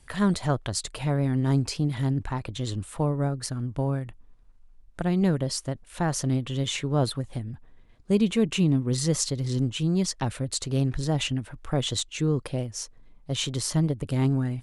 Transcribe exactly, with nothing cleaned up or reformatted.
Count helped us to carry our nineteen hand packages and four rugs on board, but I noticed that, fascinated as she was with him, Lady Georgina resisted his ingenious efforts to gain possession of her precious jewel case as she descended the gangway.